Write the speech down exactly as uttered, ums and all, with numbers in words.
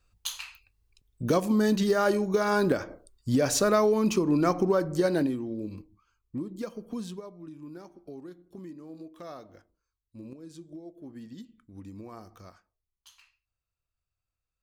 Gavumenti ya Uganda yasalawo nti olunaku lwa Janani luwumu lujja kukuzibwa buli lunaku olw'ekkumi n'omukaaga mu mwezi gw'okubiri buli mwaka.